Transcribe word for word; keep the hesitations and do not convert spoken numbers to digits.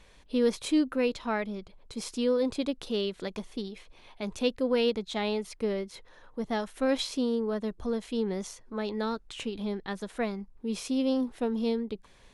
He was too great-hearted to steal into the cave like a thief and take away the giant's goods without first seeing whether Polyphemus might not treat him as a friend, receiving from him the